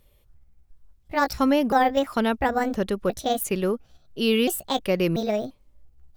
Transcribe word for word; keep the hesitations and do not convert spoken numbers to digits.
প্ৰথমে গৱেষণা প্ৰবন্ধটো পঠিয়াইছিলোঁ ইৰিছ একাডেমীলৈ।